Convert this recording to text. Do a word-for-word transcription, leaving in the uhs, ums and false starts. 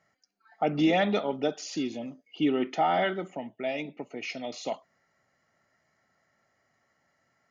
At the end of that season, he retired from playing professional soccer.